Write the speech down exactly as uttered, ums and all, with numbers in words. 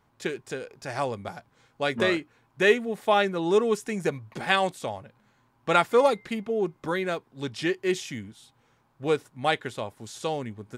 to, to, to hell and back. Like, right. they they will find the littlest things and pounce on it. But I feel like people would bring up legit issues with Microsoft, with Sony, with